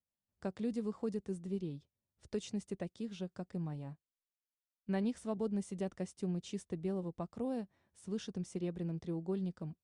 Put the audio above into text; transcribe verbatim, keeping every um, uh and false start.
Как люди выходят из дверей, в точности таких же, как и моя. На них свободно сидят костюмы чисто белого покроя с вышитым серебряным треугольником